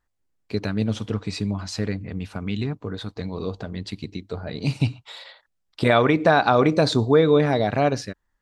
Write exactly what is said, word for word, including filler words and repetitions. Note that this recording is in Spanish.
que también nosotros quisimos hacer en, en mi familia, por eso tengo dos también chiquititos ahí, que ahorita, ahorita su juego es agarrarse.